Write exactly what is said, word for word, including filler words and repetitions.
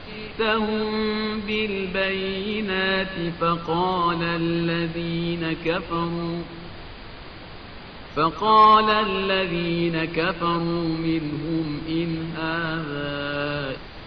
بالبينات فقال الذين كفروا فقال الذين كفروا منهم إن هذا